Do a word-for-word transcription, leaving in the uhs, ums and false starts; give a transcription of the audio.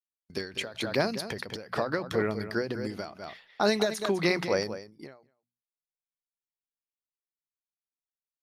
their tractor guns, pick up that cargo, put it on the grid, and move out. I think that's cool gameplay. And, you know.